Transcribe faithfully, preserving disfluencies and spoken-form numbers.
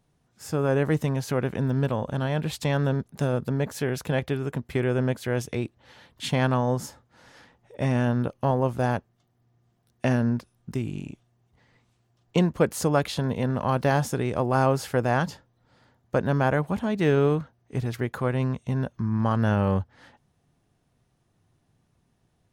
so that everything is sort of in the middle. And I understand the, the, the mixer is connected to the computer. The mixer has eight channels and all of that. And the input selection in Audacity allows for that. But no matter what I do, it is recording in mono.